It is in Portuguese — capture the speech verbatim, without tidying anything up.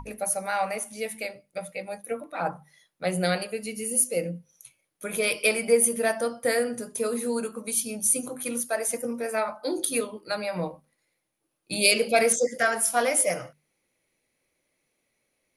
ele passou mal, nesse dia eu fiquei, eu fiquei muito preocupada, mas não a nível de desespero. Porque ele desidratou tanto que eu juro que o bichinho de cinco quilos parecia que não pesava um quilo na minha mão. E ele parecia que estava desfalecendo.